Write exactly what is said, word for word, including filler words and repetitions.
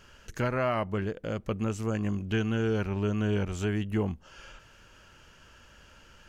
корабль под названием ДНР, ЛНР заведем